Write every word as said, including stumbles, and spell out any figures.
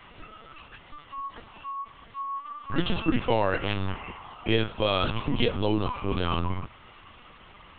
Reaches pretty far, and if uh, you can get low enough cooldown,